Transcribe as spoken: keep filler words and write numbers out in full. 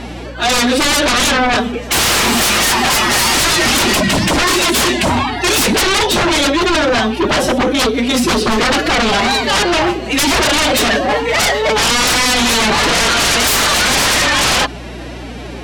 哎，你说我干什么？Non c'è mai più davanti, passa perché che si sono da carriera. E dice la legge.